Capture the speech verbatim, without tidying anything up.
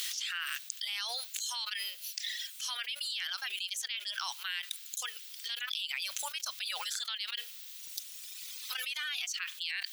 ฉากแล้วพอมันพอมันไม่มีอ่ะแล้วแบบอยู่ดีนักแสดงเดินออกมาคนแล้วนางเอกอ่ะยังพูดไม่จบประโยคเลยคือตอนนี้มันมันไม่ได้อ่ะฉากเนี้ย